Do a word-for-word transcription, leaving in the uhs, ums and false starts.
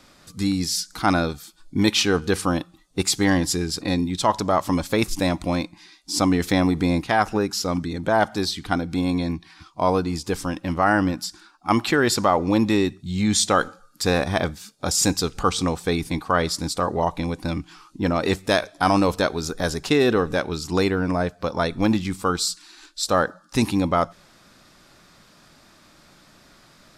these kind of mixture of different experiences. And you talked about from a faith standpoint, some of your family being Catholic, some being Baptist, you kind of being in all of these different environments. I'm curious about, when did you start to have a sense of personal faith in Christ and start walking with him? You know, if that, I don't know if that was as a kid or if that was later in life, but like, when did you first start thinking about?